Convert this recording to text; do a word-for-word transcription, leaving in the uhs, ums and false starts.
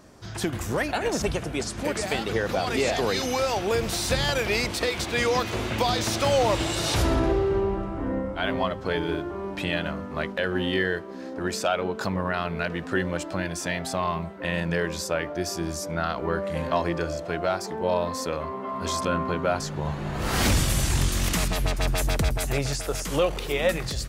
To greatness. I don't even think you have to be a sports fan to hear about this story. You will. Linsanity takes New York by storm. I didn't want to play the piano. Like, every year, the recital would come around, and I'd be pretty much playing the same song. And they were just like, this is not working. All he does is play basketball, so let's just let him play basketball. And he's just this little kid. It's just